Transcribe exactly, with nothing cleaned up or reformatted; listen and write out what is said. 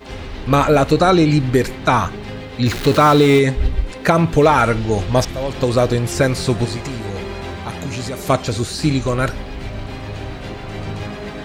ma la totale libertà, il totale campo largo, ma stavolta usato in senso positivo, a cui ci si affaccia su Silicon Arc